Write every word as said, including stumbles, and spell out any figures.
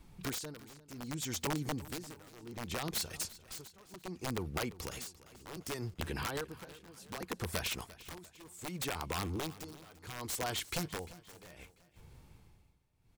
percent of LinkedIn users don't even visit other leading job sites. So start looking in the right place. Like LinkedIn, you can hire professionals like a professional. Post your free job on linkedin dot com slash people today.